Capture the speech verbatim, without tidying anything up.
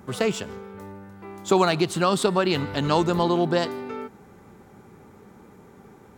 conversation. So when I get to know somebody and, and know them a little bit,